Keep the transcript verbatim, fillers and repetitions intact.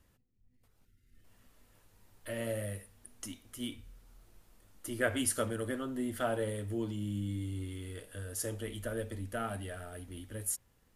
Eh, ti, ti- ti capisco, a meno che non devi fare voli eh, sempre Italia per Italia, i, i prezzi.